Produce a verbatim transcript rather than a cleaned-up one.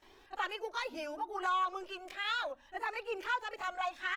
ตอนนี้กูก็หิวเพราะกูรอมึงกินข้าวแล้วถ้าไม่กินข้าวจะไปทำอะไรคะ